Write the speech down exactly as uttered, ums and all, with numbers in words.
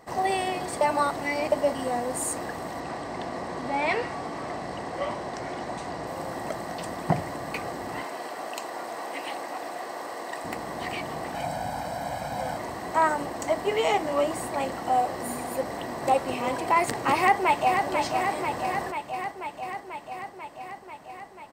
Please come on my videos. Then um if you hear a noise like uh right behind you guys, I have my air, I have my, I have my, I have my, I have my, I have my, I have my, I have my, I have my